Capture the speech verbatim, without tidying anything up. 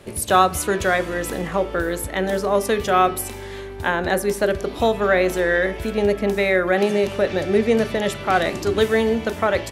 It's jobs for drivers and helpers, and there's also jobs um, as we set up the pulverizer, feeding the conveyor, running the equipment, moving the finished product, delivering the product